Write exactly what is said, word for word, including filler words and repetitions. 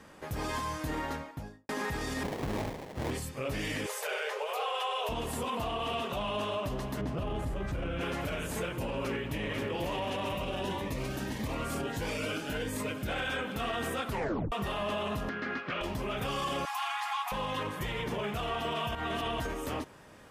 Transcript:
Ispravi se glasovana, naslučete se vojni dual, naslučete se dnevna zakovana,